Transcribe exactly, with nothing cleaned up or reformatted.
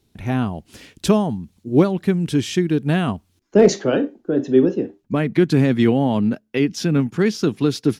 How. Tom, welcome to Shoot It Now. Thanks, Craig. Great to be with you. Mate, good to have you on. It's an impressive list of